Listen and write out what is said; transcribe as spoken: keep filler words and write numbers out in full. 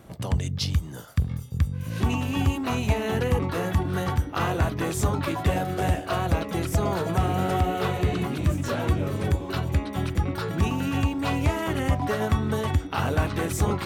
dans les jeans. Mimi yere deme, à la descente qui deme, à la descente Mimi yere deme, à la descente